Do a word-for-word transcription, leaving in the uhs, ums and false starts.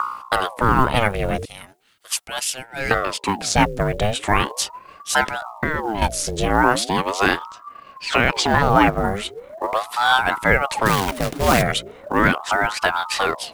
In a formal interview with him, expressed their willingness to accept the reduced rates, simply admits the generosity of his act. Strikes among laborers would be few and far between if employers were encouraged them in such.